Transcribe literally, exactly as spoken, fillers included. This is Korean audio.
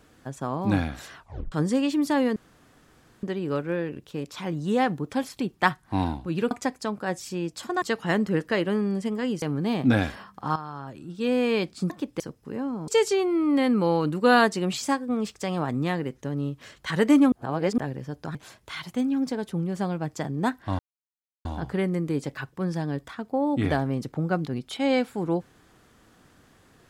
라서 네. 전 세계 심사위원들이 이거를 이렇게 잘 이해 못할 수도 있다. 어. 뭐 이런 학작전까지 천하제 과연 될까 이런 생각이기 때문에 네. 아 이게 진짜 때였고요. 취재진은 뭐 누가 지금 시상식장에 왔냐 그랬더니 다르덴 형 나와 계신다 그래서 또 다르덴 형제가 종려상을 받지 않나? 어. 어. 아, 그랬는데 이제 각본상을 타고 예. 그다음에 이제 본 감독이 최후로